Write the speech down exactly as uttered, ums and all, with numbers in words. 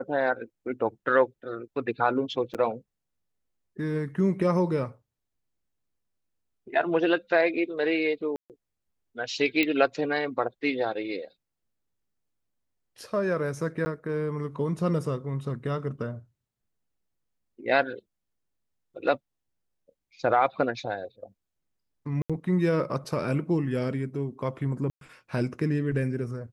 था यार, कोई डॉक्टर डॉक्टर को दिखा लूं सोच रहा हूँ। कि क्यों, क्या हो गया? यार मुझे लगता है कि मेरी ये जो नशे की जो लत है ना, ये बढ़ती जा रही है। अच्छा यार, ऐसा क्या क- मतलब कौन सा नशा, कौन सा, क्या करता है? यार मतलब शराब का नशा है ऐसा। स्मोकिंग या अच्छा अल्कोहल? यार ये तो काफी मतलब हेल्थ के लिए भी डेंजरस है।